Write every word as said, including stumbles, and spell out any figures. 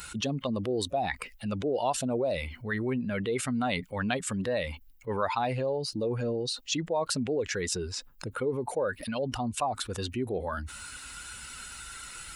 He jumped on the bull's back, and the bull off and away, where you wouldn't know day from night or night from day. Over high hills, low hills, sheep walks and bullock traces, the Cove of Cork, and old Tom Fox with his bugle horn.